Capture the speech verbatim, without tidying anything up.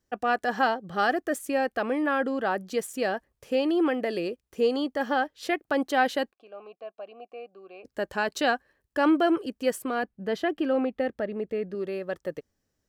जलप्रपातः भारतस्य तमिळुनाडुराज्यस्य थेनीमण्डले थेनीतः षट्पञ्चाशत् कि.मी. परिमिते दूरे तथा च कम्बम् इत्यस्मात् दश कि.मी. परिमिते दूरे वर्तते।